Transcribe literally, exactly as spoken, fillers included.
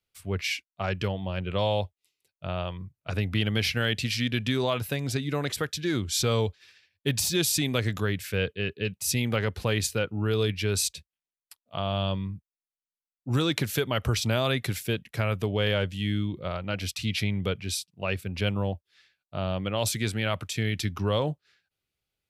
which I don't mind at all. Um, I think being a missionary teaches you to do a lot of things that you don't expect to do. So it just seemed like a great fit. It, it seemed like a place that really just, um, really could fit my personality, could fit kind of the way I view, uh, not just teaching, but just life in general. Um, it also gives me an opportunity to grow.